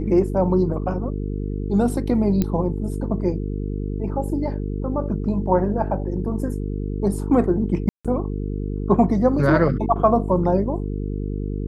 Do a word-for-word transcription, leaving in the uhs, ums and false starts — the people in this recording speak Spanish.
que estaba muy enojado y no sé qué me dijo. Entonces como que me dijo, sí, ya, toma tu tiempo, relájate. Entonces eso me tranquilizó. Como que yo me claro. he enojado con algo